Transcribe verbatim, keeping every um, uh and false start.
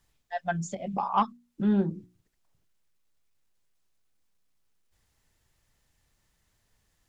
là mình sẽ bỏ. Ừ.